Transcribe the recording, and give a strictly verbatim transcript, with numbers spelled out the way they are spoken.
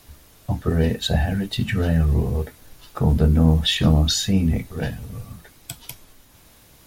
Operates a heritage railroad called the North Shore Scenic Railroad.